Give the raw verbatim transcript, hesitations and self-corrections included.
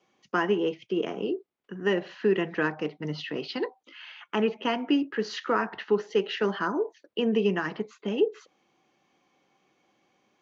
by the F D A, the Food and Drug Administration, and it can be prescribed for sexual health in the United States